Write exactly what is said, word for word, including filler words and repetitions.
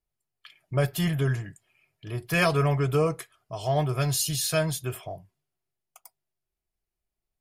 Mathilde lut: Les terres de Languedoc rendent vingt-six cents de francs.